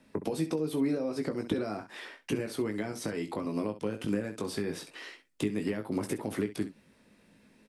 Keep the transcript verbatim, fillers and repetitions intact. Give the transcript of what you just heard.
El propósito de su vida básicamente era tener su venganza y cuando no lo puede tener, entonces tiene, llega como este conflicto